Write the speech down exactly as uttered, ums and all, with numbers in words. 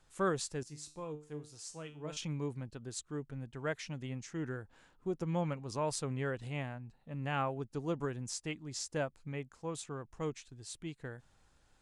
First, as he spoke, there was a slight rushing movement of this group in the direction of the intruder, who at the moment was also near at hand, and now, with deliberate and stately step, made closer approach to the speaker.